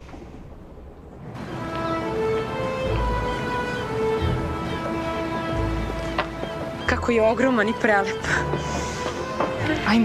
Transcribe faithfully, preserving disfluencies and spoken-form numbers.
Kako je ogroman i prelep.